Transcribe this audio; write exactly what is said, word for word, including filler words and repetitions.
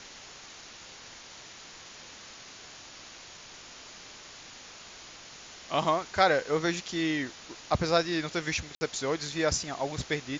Aham, cara, eu vejo que, apesar de não ter visto muitos episódios, vi assim alguns perdidos.